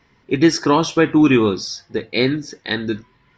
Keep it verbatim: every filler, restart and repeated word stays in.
It is crossed by two rivers, the Enz and the